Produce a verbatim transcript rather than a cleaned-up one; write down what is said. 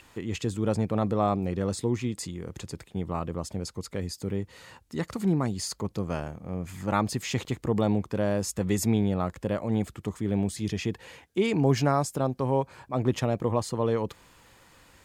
ještě zdůraznit, ona byla nejdéle sloužící předsedkyní vlády vlastně ve skotské historii. Jak to vnímají Skotové v rámci všech těch problémů, které jste vy zmínila, které oni v tuto chvíli musí řešit? I možná stran toho Angličané prohlasovali od